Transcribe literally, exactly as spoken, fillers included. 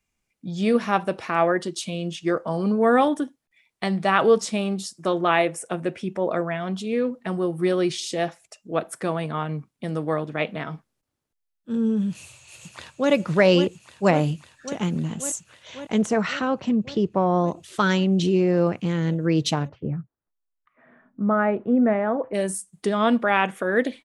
you have the power to change your own world, and that will change the lives of the people around you and will really shift what's going on in the world right now. Mm, what a great what, way what, to end this. What, what, and so how can people find you and reach out to you? My email is Dawn Bradford